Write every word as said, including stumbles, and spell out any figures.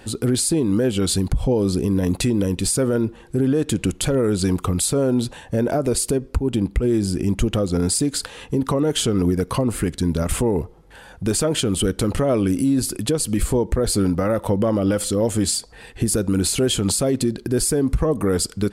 rescind measures imposed in nineteen ninety-seven related to terrorism concerns and other steps put in place in two thousand six in connection with the conflict in Darfur. The sanctions were temporarily eased just before President Barack Obama left the office. His administration cited the same progress the